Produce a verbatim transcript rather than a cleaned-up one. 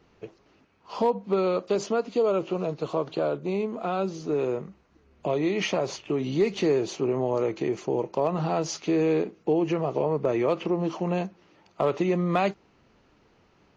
خب قسمتی که براتون انتخاب کردیم از آیه شصت و یک سوره مبارکه فرقان هست که اوج مقام بیات رو میخونه. البته یه مک